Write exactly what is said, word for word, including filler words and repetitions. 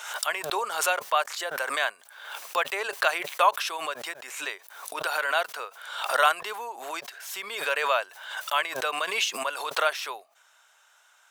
आणि दोन हजार पाचच्या दरम्यान पटेल काही टॉक शोमध्ये दिसले, उदाहरणार्थ रांदेवू विथ सिमी गरेवाल आणि द मनीष मल्होत्रा शो.